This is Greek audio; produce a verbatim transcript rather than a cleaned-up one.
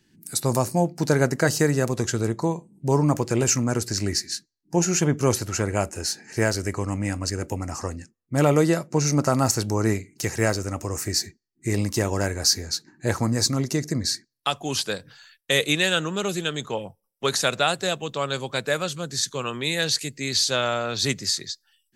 στον βαθμό που τα εργατικά χέρια από το εξωτερικό μπορούν να αποτελέσουν μέρος της λύσης. Πόσους επιπρόσθετους εργάτες χρειάζεται η οικονομία μας για τα επόμενα χρόνια? Με άλλα λόγια, πόσους μετανάστες μπορεί και χρειάζεται να απορροφήσει η ελληνική αγορά εργασίας? Έχουμε μια συνολική εκτίμηση? Ακούστε, ε, είναι ένα νούμερο δυναμικό που εξαρτάται από το ανεβοκατέβασμα της οικονομίας και της α, ζήτησης.